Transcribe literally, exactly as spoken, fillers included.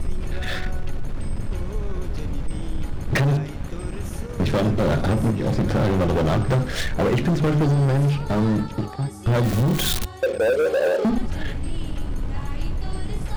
Ich war, äh, hab mich auch die Tage mal darüber nachgedacht, aber ich bin zum Beispiel so ein Mensch, ähm, ich kann halt gut